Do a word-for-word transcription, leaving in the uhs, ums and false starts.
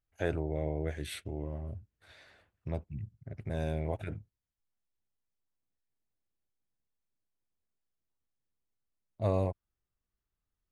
حلو ووحش و ما- آه، واحد. اه